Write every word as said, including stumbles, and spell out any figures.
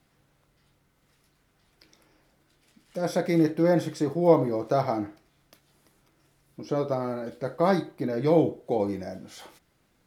Tässä kiinnittyy ensiksi huomio tähän, kun sanotaan, että kaikki ne joukkoinensa.